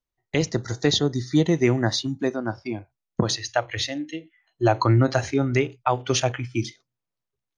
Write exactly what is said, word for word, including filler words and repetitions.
Este proceso difiere de una simple donación, pues está presente la connotación de autosacrificio.